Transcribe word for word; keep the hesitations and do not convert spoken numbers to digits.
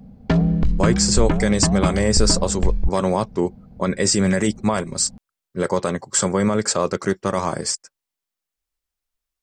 Vaikses ookeanis Melanesias asuv Vanuatu on esimene riik maailmas, mille kodanikuks on võimalik saada krüptoraha eest.